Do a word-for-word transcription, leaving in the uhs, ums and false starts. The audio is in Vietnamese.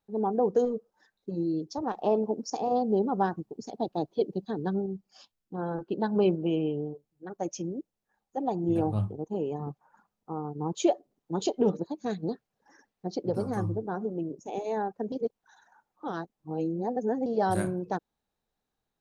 cái món đầu tư thì chắc là em cũng sẽ, nếu mà vào thì cũng sẽ phải cải thiện cái khả năng, ờ, kỹ năng mềm về khả năng tài chính rất là Dạ nhiều vâng, để có thể ờ, ờ, nói chuyện nói chuyện được với khách hàng nhé. Nói chuyện được dạ với khách hàng thì vâng, lúc đó thì mình sẽ ờ, thân thiết với hỏi hỏi nhá, thật ra thì dạ. um, cảm